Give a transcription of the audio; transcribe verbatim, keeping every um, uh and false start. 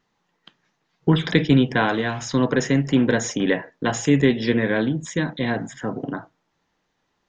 Oltre che in Italia, sono presenti in Brasile, la sede generalizia è a Savona.